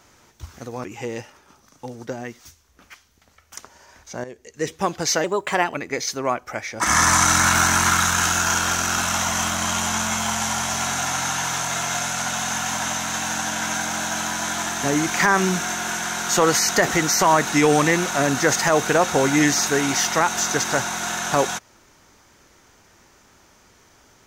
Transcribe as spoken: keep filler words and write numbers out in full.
otherwise I'll be here all day. So this pumper say will cut out when it gets to the right pressure. Now you can sort of step inside the awning and just help it up, or use the straps just to help.